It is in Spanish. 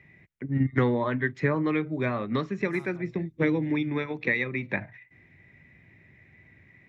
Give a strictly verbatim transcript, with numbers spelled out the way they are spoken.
No, Undertale no lo he jugado. No sé si ahorita has visto un juego muy nuevo que hay ahorita.